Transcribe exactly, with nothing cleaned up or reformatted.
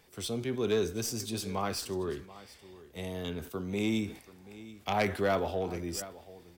For some people it is. This is just my story. And for me, I grab a hold of these